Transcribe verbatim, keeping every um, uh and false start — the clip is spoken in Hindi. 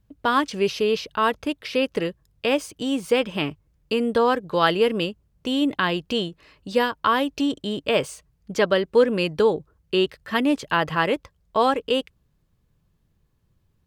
पाँच विशेष आर्थिक क्षेत्र एस ई ज़ेड हैं, इंदौर ग्वालियर में तीन आई टी या I T E S, Jabalpur में दो, एक खनिज आधारित और एक